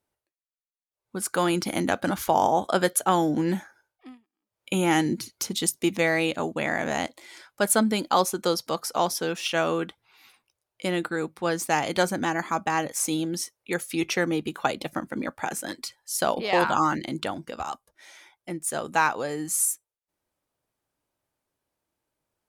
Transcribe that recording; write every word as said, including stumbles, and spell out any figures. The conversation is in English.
was going to end up in a fall of its own, mm. and to just be very aware of it. But something else that those books also showed in a group was that it doesn't matter how bad it seems, your future may be quite different from your present. So yeah. hold on and don't give up. And so that was